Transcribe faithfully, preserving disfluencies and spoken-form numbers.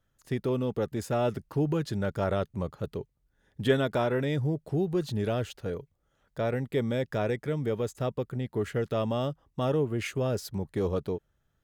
સ્થિતોનો પ્રતિસાદ ખૂબ જ નકારાત્મક હતો, જેના કારણે હું ખૂબ જ નિરાશ થયો કારણ કે મેં કાર્યક્રમ વ્યવસ્થાપકની કુશળતામાં મારો વિશ્વાસ મૂક્યો હતો.